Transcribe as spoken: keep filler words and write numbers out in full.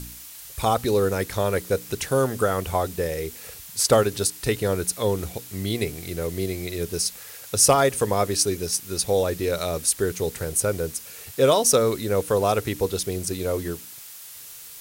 popular and iconic that the term Groundhog Day started just taking on its own meaning, you know, meaning, you know, this, aside from obviously this, this whole idea of spiritual transcendence, it also, you know, for a lot of people just means that, you know, you're,